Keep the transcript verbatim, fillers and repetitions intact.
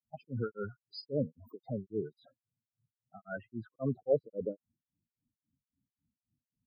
watching her sing for ten years. Uh, she's from Tulsa, but